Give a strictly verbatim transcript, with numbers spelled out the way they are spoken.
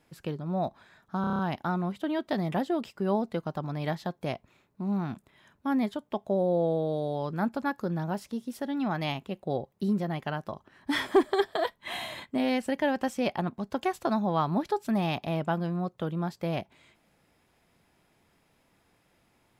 ですけれども、はい。あの、人によってはね、ラジオを聞くよっていう方もね、いらっしゃって、うん。まあね、ちょっとこう、なんとなく流し聞きするにはね、結構いいんじゃないかなと。で、それから私、あの、ポッドキャストの方はもう一つね、えー、番組持っておりまして、